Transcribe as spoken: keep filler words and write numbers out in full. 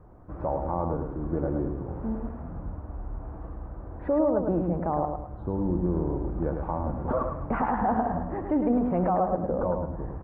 找他的就越来越多。嗯。收入呢比以前高了？收入就也差很多。就是比以前高了很多。高很多。